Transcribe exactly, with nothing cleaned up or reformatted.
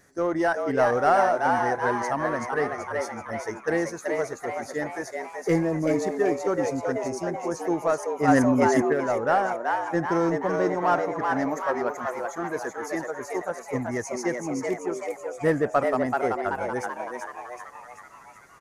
Victoria y La Dorada, donde realizamos la entrega de cincuenta y tres estufas ecoeficientes en el municipio de Victoria y cincuenta y cinco estufas en el municipio de La Dorada, dentro de un convenio marco que tenemos para la construcción de setecientas estufas en diecisiete municipios del departamento de Caldas.